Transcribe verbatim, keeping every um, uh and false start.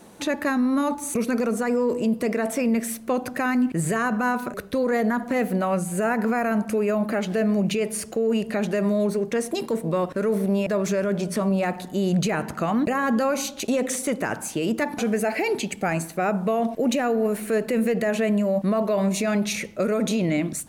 Czeka moc różnego rodzaju integracyjnych spotkań, zabaw, które na pewno zagwarantują każdemu dziecku i każdemu z uczestników, bo równie dobrze rodzicom jak i dziadkom, radość i ekscytację. I tak, żeby zachęcić Państwa, bo udział w tym wydarzeniu mogą wziąć rodziny z